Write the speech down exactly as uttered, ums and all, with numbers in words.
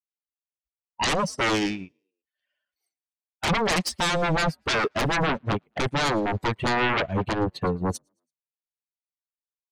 honestly, I don't like scary movies, but every like every month or two, I get into this